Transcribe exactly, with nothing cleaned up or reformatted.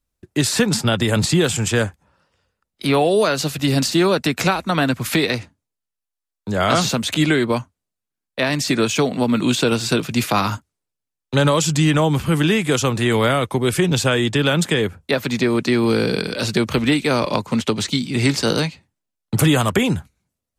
essensen af det, han siger, synes jeg. Jo, altså, fordi han siger jo, at det er klart, når man er på ferie, ja. altså som skiløber, er en situation, hvor man udsætter sig selv for de farer. Men også de enorme privilegier, som det jo er, at kunne befinde sig i det landskab. Ja, fordi det er jo, det er jo, øh, altså, det er jo privilegier at kunne stå på ski i det hele taget, ikke? Fordi han har ben.